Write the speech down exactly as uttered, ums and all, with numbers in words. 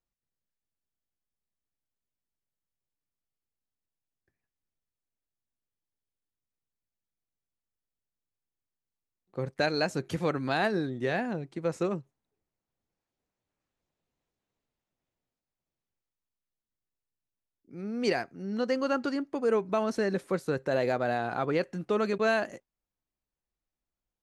Cortar lazos, qué formal, ya, ¿qué pasó? Mira, no tengo tanto tiempo, pero vamos a hacer el esfuerzo de estar acá para apoyarte en todo lo que pueda.